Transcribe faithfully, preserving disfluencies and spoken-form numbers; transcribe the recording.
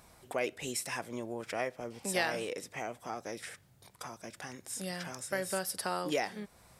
Great piece to have in your wardrobe, I would say, yeah. is a pair of cargo cargo pants. Yeah, trousers. Very versatile. Yeah. Mm.